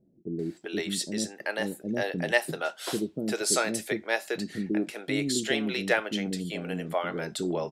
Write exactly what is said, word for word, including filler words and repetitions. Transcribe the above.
beliefs is an anathema to the scientific method and can be extremely damaging to human and environmental well-being.